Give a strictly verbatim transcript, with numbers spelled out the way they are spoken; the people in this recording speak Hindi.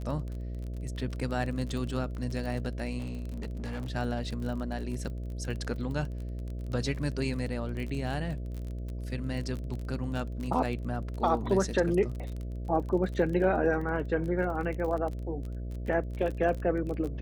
सकता हूँ। इस ट्रिप के बारे में जो जो आपने जगहें बताई, धर्मशाला, शिमला, मनाली, सब सर्च कर लूँगा। बजट में तो ये मेरे ऑलरेडी आ रहा है। फिर मैं जब बुक करूँगा अपनी फ्लाइट में आपको आपको बस चंडीगढ़ आपको बस चंडीगढ़ आ जाना है। चंडीगढ़ आने के बाद आपको कैब का कैब का भी मतलब